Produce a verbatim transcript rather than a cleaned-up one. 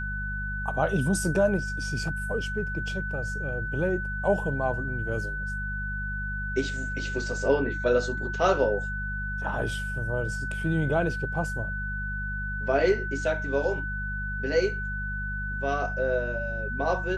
Aber ich wusste gar nicht, ich, ich habe voll spät gecheckt, dass äh, Blade auch im Marvel-Universum ist. Ich, ich wusste das auch nicht, weil das so brutal war auch. Ja, ich, weil das Gefühl mir gar nicht gepasst, Mann. Weil, ich sag dir warum. Blade war äh, Marvel